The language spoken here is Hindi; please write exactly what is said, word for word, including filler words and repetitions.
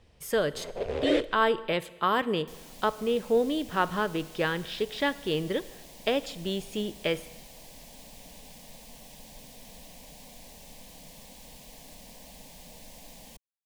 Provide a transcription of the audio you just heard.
search T I F R ने अपने होमी भाभा विज्ञान शिक्षा केंद्र एच बी सी एस